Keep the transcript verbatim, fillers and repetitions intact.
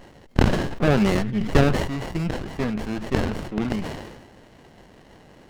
二年，以礁溪新子县知县署理